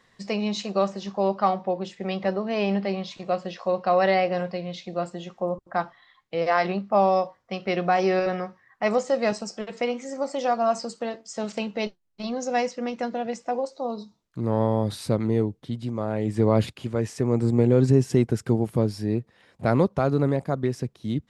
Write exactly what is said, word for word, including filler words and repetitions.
Tem gente que gosta de colocar um pouco de pimenta do reino, tem gente que gosta de colocar orégano, tem gente que gosta de colocar é, alho em pó, tempero baiano. Aí você vê as suas preferências e você joga lá seus, pre- seus temperinhos e vai experimentando pra ver se tá gostoso. Nossa, meu, que demais. Eu acho que vai ser uma das melhores receitas que eu vou fazer. Tá anotado na minha cabeça aqui.